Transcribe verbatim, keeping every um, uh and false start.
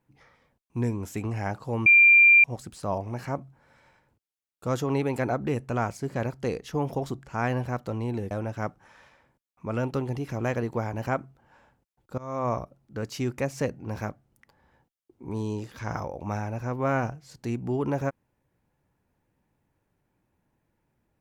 หนึ่งสิงหาคมหกสิบสองนะครับก็ช่วงนี้เป็นการอัปเดตตลาดซื้อขายนักเตะช่วงโค้งสุดท้ายนะครับตอนนี้เหลือแล้วนะครับมาเริ่มต้นกันที่ข่าวแรกกันดีกว่านะครับก็ The Chill Gazette นะครับมีข่าวออกมานะครับว่าสตีฟบูธนะครับ